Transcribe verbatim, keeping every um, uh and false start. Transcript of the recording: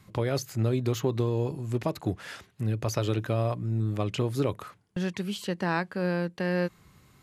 pojazd, no i doszło do wypadku. Pasażerka walczy o wzrok. Rzeczywiście tak. Te